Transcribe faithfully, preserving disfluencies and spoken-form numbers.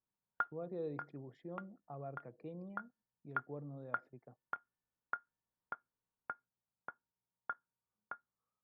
Su área de distribución abarca Kenia y el Cuerno de África.